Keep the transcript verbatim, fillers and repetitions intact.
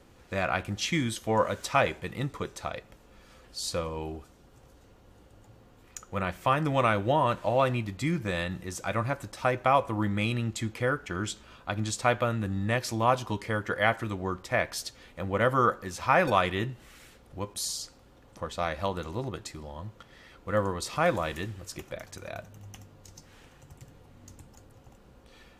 that I can choose for a type, an input type. So when I find the one I want, all I need to do then is I don't have to type out the remaining two characters. I can just type on the next logical character after the word text, and whatever is highlighted, whoops, of course I held it a little bit too long, whatever was highlighted, let's get back to that.